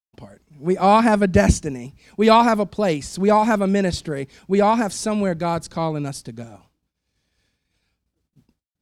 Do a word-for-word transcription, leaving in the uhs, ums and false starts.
part. We all have a destiny. We all have a place. We all have a ministry. We all have somewhere God's calling us to go.